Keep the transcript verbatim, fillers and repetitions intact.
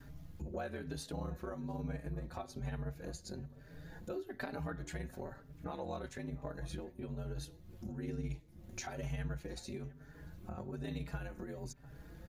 weathered the storm for a moment and then caught some hammer fists, and those are kind of hard to train for. Not a lot of training partners you'll you'll notice really try to hammer fist you uh, with any kind of reels.